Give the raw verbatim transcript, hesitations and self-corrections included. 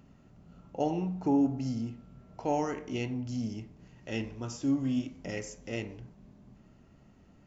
Ong Koh Bee Khor Ean Ghee and Masuri S N